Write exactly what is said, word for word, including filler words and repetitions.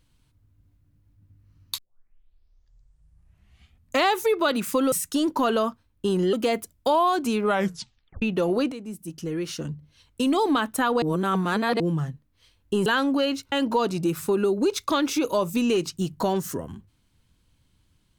Everybody follow skin color in get all the right freedom wey dey this declaration. E no matter where una man or woman, in language and God dey follow, which country or village e come from.